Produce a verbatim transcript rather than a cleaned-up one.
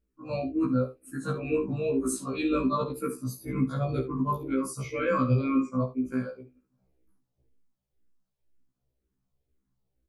موجودة في الأمور أمور إسرائيل لو ضربت في فلسطين والكلام ده كله برضه بيأثر شوية ولا غير مش علاقين فيها دي؟